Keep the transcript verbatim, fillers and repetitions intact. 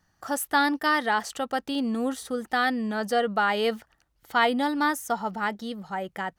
कजकस्तानका राष्ट्रपति Nursultan Nazarbayev फाइनलमा सहभागी भएका